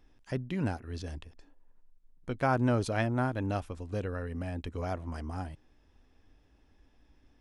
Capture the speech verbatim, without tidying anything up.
I do not resent it. But God knows I am not enough of a literary man to go out of my mind.